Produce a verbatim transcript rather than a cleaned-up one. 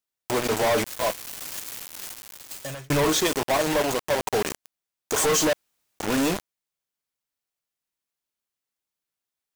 bring the volume up. And as you notice here, the volume levels are color-coded. The first level is green,